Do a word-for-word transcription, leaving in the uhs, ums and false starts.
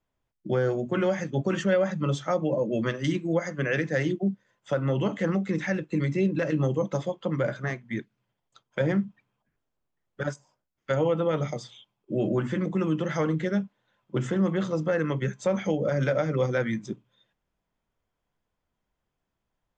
و- وكل واحد وكل شويه واحد من اصحابه او ومن هيجوا واحد من عيلتها هيجوا. فالموضوع كان ممكن يتحل بكلمتين، لا الموضوع تفاقم بقى خناقه كبيره. فاهم؟ بس فهو ده بقى اللي حصل، و- والفيلم كله بيدور حوالين كده. والفيلم بيخلص بقى لما بيتصالحوا، اهل اهل واهلها بينزلوا.